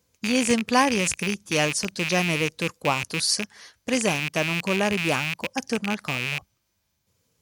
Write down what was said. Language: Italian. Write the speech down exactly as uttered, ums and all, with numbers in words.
Gli esemplari ascritti al sottogenere Torquatus presentano un collare bianco attorno al collo.